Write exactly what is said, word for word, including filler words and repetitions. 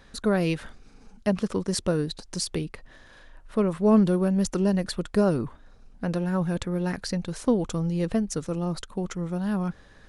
was grave, and little disposed to speak, full of wonder when Mister Lennox would go, and allow her to relax into thought on the events of the last quarter of an hour.